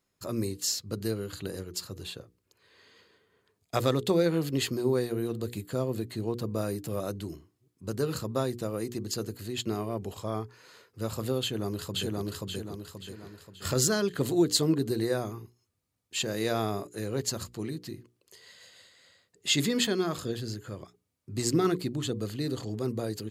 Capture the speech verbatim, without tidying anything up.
אמיץ בדרך לארץ חדשה. אבל אותו ערב נשמעו היריות בכיכר וקירות הבית רעדו. בדרך הביתה ראיתי בצד הכביש נערה בוכה, והחבר שלה מחבק שלה מחבק. חז"ל קבעו את צום גדליה, שהיה רצח פוליטי, שבעים שנה אחרי שזה קרה. בזמן הכיבוש הבבלי וחורבן בית